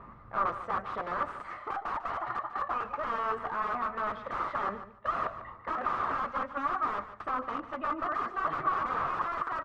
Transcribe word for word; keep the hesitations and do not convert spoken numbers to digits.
a receptionist, because I have no instructions. It's been forever, so thanks again for